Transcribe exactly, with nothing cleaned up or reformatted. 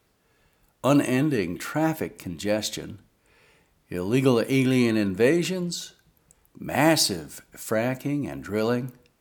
unending traffic congestion, illegal alien invasions, massive fracking and drilling,